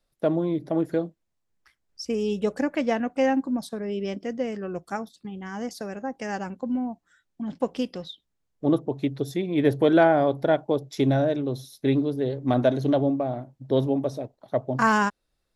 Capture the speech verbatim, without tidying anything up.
Está muy, está muy feo. Sí, yo creo que ya no quedan como sobrevivientes del holocausto ni nada de eso, ¿verdad? Quedarán como unos poquitos. Unos poquitos, sí. Y después la otra cochinada de los gringos de mandarles una bomba, dos bombas a, a Japón. Ah,